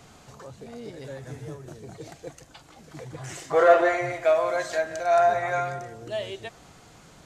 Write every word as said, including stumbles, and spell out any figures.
गुरवे गौरचंद्राय